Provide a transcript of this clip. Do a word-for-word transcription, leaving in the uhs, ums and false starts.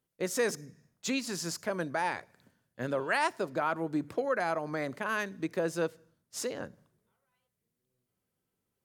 It says Jesus is coming back, and the wrath of God will be poured out on mankind because of sin.